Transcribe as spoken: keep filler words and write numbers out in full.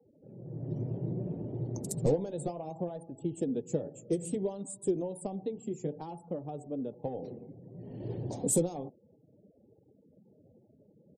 A woman is not authorized to teach in the church. If she wants to know something, she should ask her husband at home. So now,